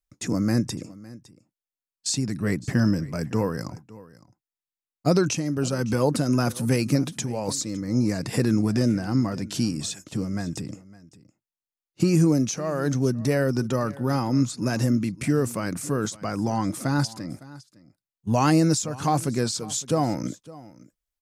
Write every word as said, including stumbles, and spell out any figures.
to Amenti. See the Great Pyramid by Dorio. Other chambers I built and left vacant to all seeming, yet hidden within them are the keys to Amenti. He who in charge would dare the dark realms, let him be purified first by long fasting. Lie in the sarcophagus of stone,